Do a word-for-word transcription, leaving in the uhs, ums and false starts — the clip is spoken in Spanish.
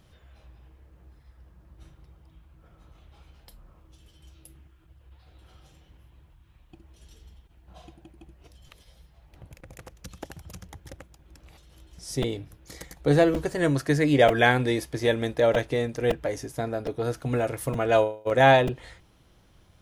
Sí, pues algo que tenemos que seguir hablando y especialmente ahora que dentro del país se están dando cosas como la reforma laboral,